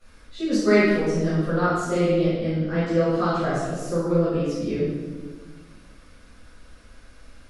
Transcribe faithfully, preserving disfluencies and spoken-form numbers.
She was grateful to him for not stating it in ideal contrast with Sir Willoughby's view.